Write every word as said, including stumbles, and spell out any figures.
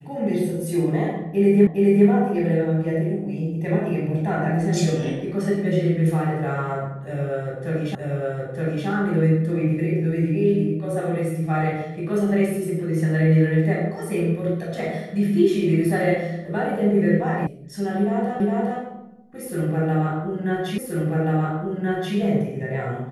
conversazione e le, te- e le tematiche me le aveva inviate lui, di tematiche importanti, ad esempio, Sì. che cosa ti piacerebbe fare tra, eh, tra dieci, eh, tra dieci anni, dove, dove ti, vre- dove ti vedi, che cosa vorresti fare, che cosa faresti se potessi andare indietro nel tempo, cose importanti, cioè difficili, devi usare vari tempi verbali. Sono arrivata, arrivata, questo non parlava un, acci- questo non parlava un accidente di italiano.